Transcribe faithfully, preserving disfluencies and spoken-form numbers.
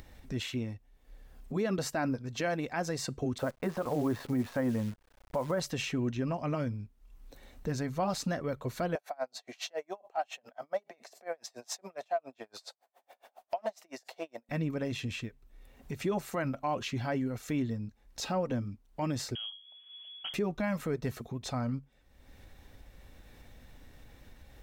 this year. We understand that the journey as a supporter isn't always smooth sailing, but rest assured you're not alone. There's a vast network of fellow fans who share your passion and may be experiencing similar challenges. Honesty is key in any relationship. If your friend asks you how you are feeling, tell them honestly. If you're going through a difficult time,